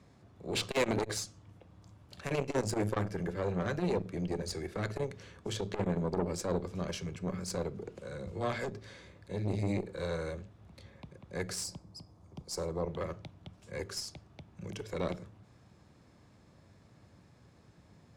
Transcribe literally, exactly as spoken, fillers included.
وش قيم الاكس؟ هل يمدينا نسوي فاكتورنج في هذه المعادلة؟ يب يمدينا نسوي فاكتورنج. وش القيمة اللي مضروبها سالب اثني عشر مجموعها سالب آه واحد اللي هي آه اكس سالب أربعة اكس موجب ثلاثة.